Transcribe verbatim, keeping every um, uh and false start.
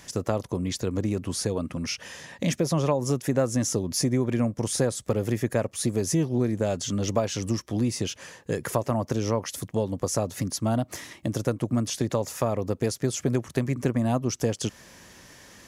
esta tarde com a ministra Maria do Céu Antunes. A Inspeção-Geral das Atividades em Saúde decidiu abrir um processo para verificar possíveis irregularidades nas baixas dos polícias que faltaram a três jogos de futebol no passado fim de semana. Entretanto, o Comando Distrital de Faro da P S P suspendeu por tempo indeterminado os testes